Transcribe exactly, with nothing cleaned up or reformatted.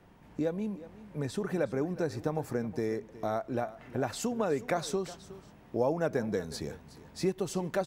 Y a mí me surge la pregunta de si estamos frente a la, la suma de casos o a una tendencia. Si estos son casos